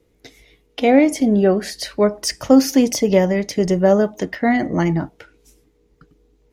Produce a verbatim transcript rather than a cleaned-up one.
Garrett and Yost worked closely together to develop the current line-up.